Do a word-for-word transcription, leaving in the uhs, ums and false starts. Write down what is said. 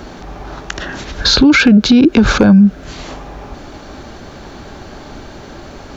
слушать ди эф эм